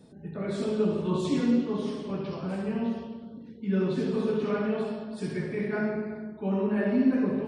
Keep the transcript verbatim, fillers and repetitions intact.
Estos son los doscientos ocho años, y los doscientos ocho años se festejan con una linda costumbre.